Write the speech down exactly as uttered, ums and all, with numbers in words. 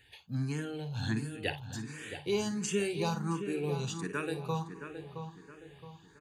měl hlídat. Jenže jaro bylo ještě daleko